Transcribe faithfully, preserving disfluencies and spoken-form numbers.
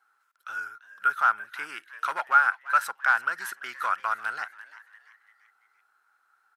เออด้วยความที่เขาบอกว่าประสบการณ์เมื่อยี่สิบปีก่อนตอนนั้นแหละ